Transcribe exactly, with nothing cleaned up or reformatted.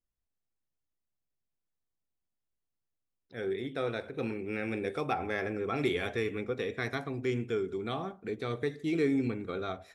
Ừ, ý tôi là tức là mình mình đã có bạn bè là người bản địa thì mình có thể khai thác thông tin từ tụi nó để cho cái chuyến đi mình gọi là